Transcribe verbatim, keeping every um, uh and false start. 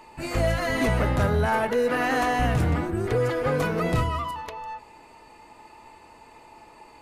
இப்ப தள்ளாடுற